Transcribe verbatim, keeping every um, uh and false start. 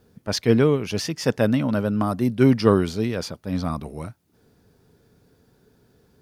Parce que là, je sais que cette année, on avait demandé deux jerseys à certains endroits.